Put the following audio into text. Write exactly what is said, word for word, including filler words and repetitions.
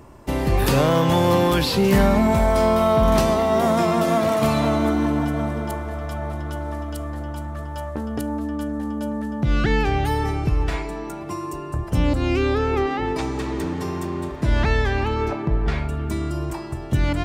खामोशियां